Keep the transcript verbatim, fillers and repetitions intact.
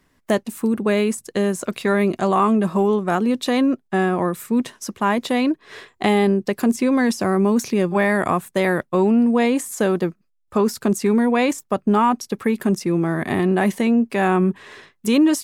that the food waste is occurring along the whole value chain uh, or food supply chain. And the consumers are mostly aware of their own waste, so the post-consumer waste, but not the pre-consumer. And I think um, the industry